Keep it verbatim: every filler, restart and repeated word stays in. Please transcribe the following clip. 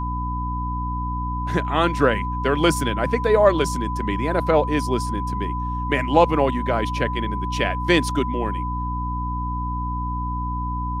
Andre, they're listening. I think they are listening to me. The N F L is listening to me. Man, loving all you guys checking in in the chat. Vince, good morning.